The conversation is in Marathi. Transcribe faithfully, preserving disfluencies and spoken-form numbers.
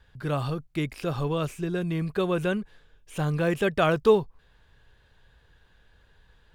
ग्राहक केकचं हवं असलेलं नेमकं वजन सांगायचं टाळतो.